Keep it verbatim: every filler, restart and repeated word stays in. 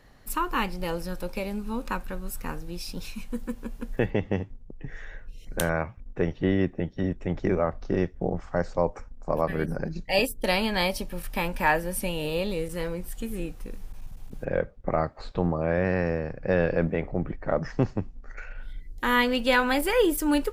Saudade delas, já tô querendo voltar pra buscar os bichinhos. É, tem que, tem que, tem que ir lá, porque, pô, faz falta, falar a verdade. É estranho, né? Tipo, ficar em casa sem eles é muito esquisito. É, pra acostumar é, é, é bem complicado. Ai, Miguel, mas é isso. Muito